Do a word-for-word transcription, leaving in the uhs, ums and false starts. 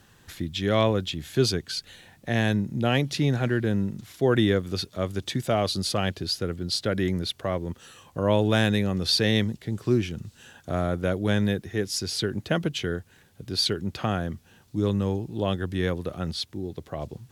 geology, physics, and one thousand nine hundred forty of the, of the two thousand scientists that have been studying this problem are all landing on the same conclusion, uh, that when it hits a certain temperature at this certain time, we'll no longer be able to unspool the problem.